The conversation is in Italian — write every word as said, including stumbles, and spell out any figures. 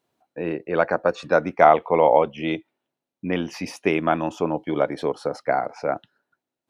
e, e la capacità di calcolo oggi nel sistema non sono più la risorsa scarsa.